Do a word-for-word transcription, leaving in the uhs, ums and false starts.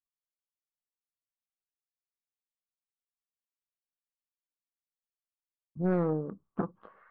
うん。